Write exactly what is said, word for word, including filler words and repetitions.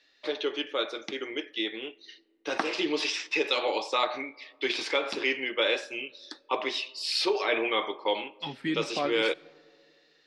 Kann ich dir auf jeden Fall als Empfehlung mitgeben. Tatsächlich muss ich jetzt aber auch sagen, durch das ganze Reden über Essen habe ich so einen Hunger bekommen, auf jeden dass Fall. ich mir